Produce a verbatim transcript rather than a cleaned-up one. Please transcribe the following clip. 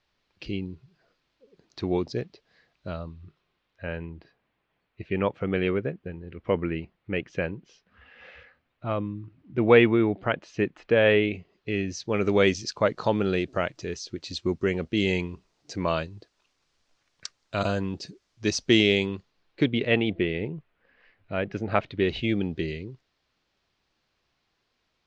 keen towards it. Um, and if you're not familiar with it, then it'll probably make sense. Um, the way we will practice it today is one of the ways it's quite commonly practiced, which is we'll bring a being to mind. And this being could be any being. Uh, it doesn't have to be a human being.